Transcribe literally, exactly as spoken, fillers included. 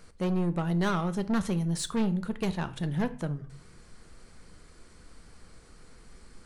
They knew by now that nothing in the screen could get out and hurt them.